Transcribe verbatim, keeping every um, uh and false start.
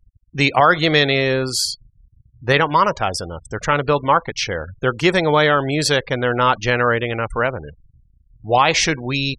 the argument is they don't monetize enough. They're trying to build market share. They're giving away our music and they're not generating enough revenue. Why should we